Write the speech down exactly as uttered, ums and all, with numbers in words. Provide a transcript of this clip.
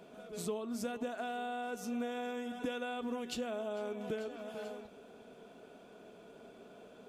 زل زده از نی دلم رو کنده،